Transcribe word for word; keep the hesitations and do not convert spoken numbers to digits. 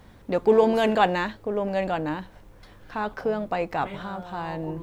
เดี๋ยวกูรวมเงินก่อนนะกูรวมเงินก่อนนะค่าเครื่องไปกลับ ห้าพัน